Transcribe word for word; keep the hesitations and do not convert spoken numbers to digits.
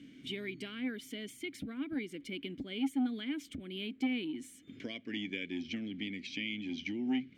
Jerry Dyer says six robberies have taken place in the last twenty-eight days. The property that is generally being exchanged is jewelry.